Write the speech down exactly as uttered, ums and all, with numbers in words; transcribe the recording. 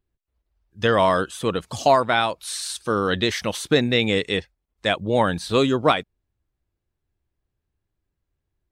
there are sort of carve-outs for additional spending if that warrants. So you're right.